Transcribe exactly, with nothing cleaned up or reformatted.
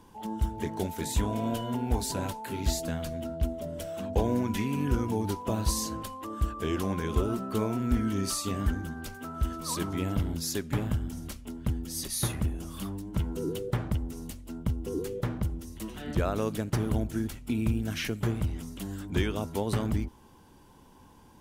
Les confessions au sacristain, on dit le mot de passe et l'on est reconnu les siens. C'est bien, c'est bien, c'est sûr. Dialogue interrompu, inachevé, des rapports ambigus.